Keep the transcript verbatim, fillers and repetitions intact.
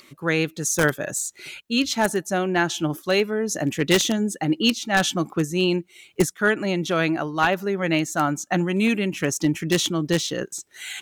grave disservice. Each has its own national flavors and traditions, and each national cuisine is currently enjoying a lively renaissance and renewed interest in traditional dishes.